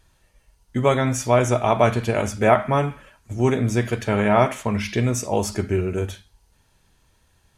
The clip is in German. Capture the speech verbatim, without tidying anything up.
Übergangsweise arbeitete er als Bergmann und wurde im Sekretariat von Stinnes ausgebildet.